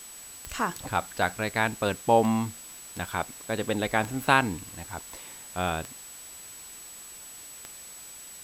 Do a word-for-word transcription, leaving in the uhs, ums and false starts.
ค่ะครับจากรายการเปิดปมนะครับก็จะเป็นรายการสั้นๆนะครับ